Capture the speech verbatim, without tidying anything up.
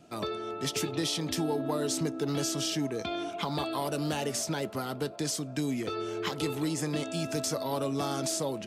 Oh, this tradition to a wordsmith and missile shooter. I'm an automatic sniper, I bet this'll do ya. I give reason and ether to all the line soldiers.